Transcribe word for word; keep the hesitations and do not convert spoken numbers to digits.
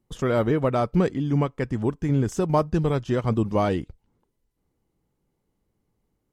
ඔස්ට්‍රේලියාවේ වඩාත්ම ඉල්ලුමක් ඇති වෘත්තීන් ලෙස මධ්‍යම රජය හඳුන්වායි.